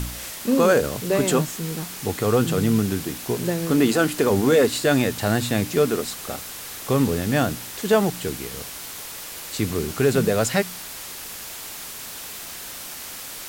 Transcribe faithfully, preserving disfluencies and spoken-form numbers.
음, 거예요. 네, 그렇죠? 맞습니다. 뭐 결혼 전인 분들도 있고. 네. 그런데 이십, 삼십 대가 왜 시장에 자산시장에 뛰어들었을까? 그건 뭐냐면 투자 목적이에요. 집을. 그래서 음. 내가 살